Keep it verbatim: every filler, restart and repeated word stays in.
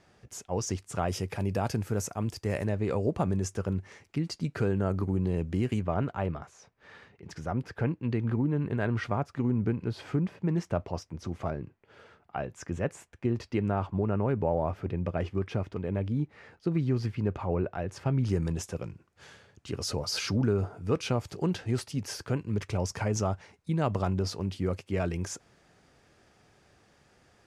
Als aussichtsreiche Kandidatin für das Amt der N R W-Europaministerin gilt die Kölner Grüne Berivan Eimers. Insgesamt könnten den Grünen in einem schwarz-grünen Bündnis fünf Ministerposten zufallen. Als gesetzt gilt demnach Mona Neubauer für den Bereich Wirtschaft und Energie sowie Josephine Paul als Familienministerin. Die Ressorts Schule, Wirtschaft und Justiz könnten mit Klaus Kaiser, Ina Brandes und Jörg Gerlings